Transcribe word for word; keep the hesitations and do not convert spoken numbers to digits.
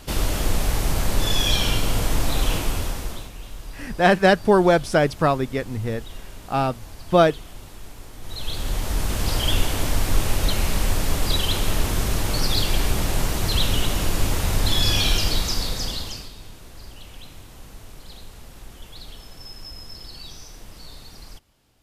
that that poor website's probably getting hit. Uh, but